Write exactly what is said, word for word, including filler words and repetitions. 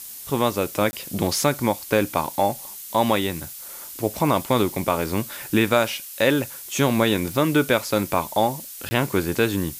quatre-vingts attaques, dont cinq mortelles par an, en moyenne. Pour prendre un point de comparaison, les vaches, elles, tuent en moyenne vingt-deux personnes par an, rien qu'aux États-Unis.